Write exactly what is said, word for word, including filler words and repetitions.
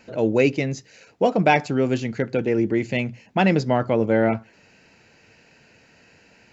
awakens. Welcome back to Real Vision Crypto Daily Briefing. My name is Mark Oliveira.